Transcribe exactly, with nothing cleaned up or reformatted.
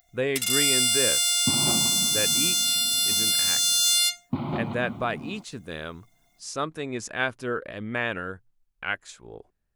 They agree in this, that each is an act, and that by each of them something is after a manner actual.